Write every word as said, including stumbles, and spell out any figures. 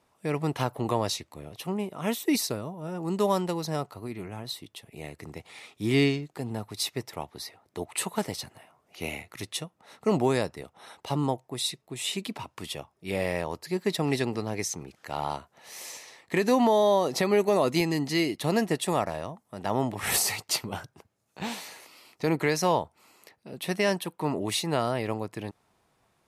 여러분 다 공감하실 거예요. 정리할 수 있어요. 예, 운동한다고 생각하고 일요일 할 수 있죠. 예, 근데 일 끝나고 집에 들어와 보세요. 녹초가 되잖아요. 예, 그렇죠? 그럼 뭐 해야 돼요? 밥 먹고 씻고 쉬기 바쁘죠. 예, 어떻게 그 정리정돈 하겠습니까? 그래도 뭐 제 물건 어디 있는지 저는 대충 알아요. 남은 모를 수 있지만. 저는 그래서 최대한 조금 옷이나 이런 것들은